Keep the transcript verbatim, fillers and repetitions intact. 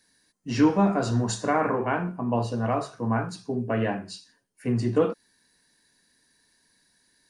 Juba es mostrà arrogant amb els generals romans pompeians, fins i tot